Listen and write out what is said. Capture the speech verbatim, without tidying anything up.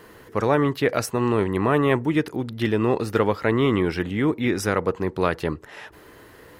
В парламенте основное внимание будет уделено здравоохранению, жилью и заработной плате.